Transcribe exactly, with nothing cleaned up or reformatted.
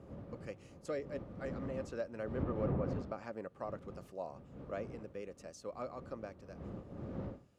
Okay, so I, I, I'm going to answer that, and then I remember what it was. It was about having a product with a flaw, right, in the beta test. So I'll, I'll come back to that.